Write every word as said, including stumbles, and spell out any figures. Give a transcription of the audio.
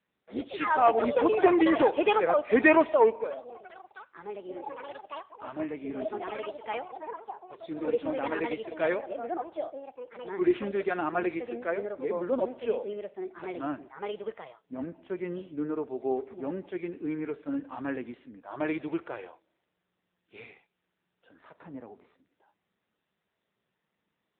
이 치사하고 이 돛된 민소 내가 제대로 싸울 거야. 아말렉이 이런 소. 아말렉이 이런 소. 아말렉이 있을까요? 지금 우리 손에 아말렉이 있을까요? 네, 물론 없죠. 우리 힘들게 하는 아말렉이 있을까요? 네, 물론 없죠. 의미로서는 아말렉이 있습니다. 아말렉이 누굴까요? 영적인 눈으로 보고 영적인 의미로서는 아말렉이 있습니다. 아말렉이 누굴까요? 예, 전 사탄이라고 믿습니다.